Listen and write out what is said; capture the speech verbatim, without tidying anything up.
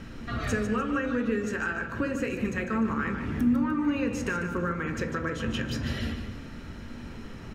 So love language is a quiz that you can take online. Normally it's done for romantic relationships.